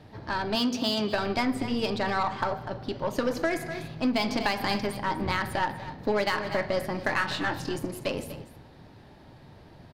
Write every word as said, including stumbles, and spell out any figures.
uh, maintain bone density and general health of people. So it was first invented by scientists at NASA for that purpose and for astronauts to use in space.